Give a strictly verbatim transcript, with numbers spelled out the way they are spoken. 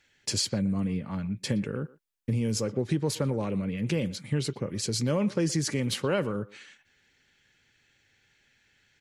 to spend money on Tinder. And he was like, well, people spend a lot of money on games. And here's the quote. He says, no one plays these games forever.